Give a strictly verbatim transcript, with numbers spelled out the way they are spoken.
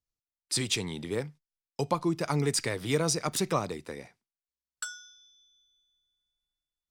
Cvičení dvě. Opakujte anglické výrazy a překládejte je.